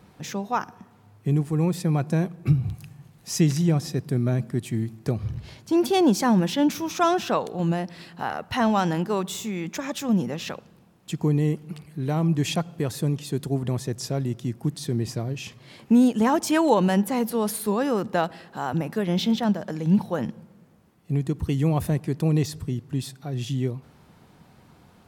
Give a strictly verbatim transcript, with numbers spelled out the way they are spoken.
说话。Et nous voulons ce matin saisir cette main que tu tends. 今天你向我们伸出双手，我们呃盼望能够去抓住你的手。Tu connais l'âme de chaque personne qui se trouve dans cette salle et qui écoute ce message. 你了解我们在座所有的呃每个人身上的灵魂。Et nous te prions afin que ton esprit puisse agir